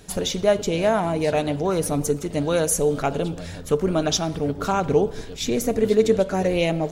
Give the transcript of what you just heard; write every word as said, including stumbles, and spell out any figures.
Și de aceea era nevoie sau am simțit nevoie să o încadrăm, să o punem în așa într-un cadru și este privilegiul pe care am avut